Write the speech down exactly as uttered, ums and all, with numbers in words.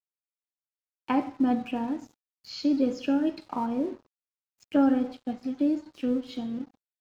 At Madras, she destroyed oil storage facilities through shell.